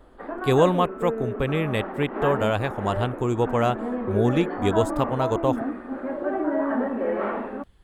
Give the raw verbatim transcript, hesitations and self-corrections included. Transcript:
কেৱল মাত্ৰ কোম্পানীৰ নেতৃত্বৰ দ্বাৰাহে সমাধান কৰিব পৰা মৌলিক ব্যৱস্থাপনাগত